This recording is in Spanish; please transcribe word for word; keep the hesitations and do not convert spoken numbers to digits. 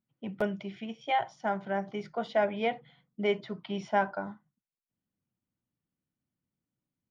y Pontificia San Francisco Xavier de Chuquisaca.